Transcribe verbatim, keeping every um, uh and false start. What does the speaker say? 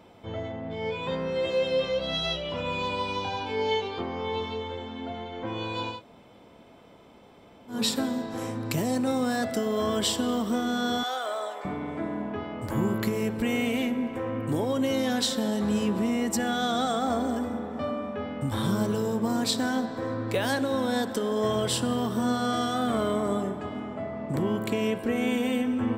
আশা কেন এত অসহায়, বুকে প্রেম মনে আশা নিভে যায়। ভালোবাসা কেন এত অসহায়, বুকে প্রেম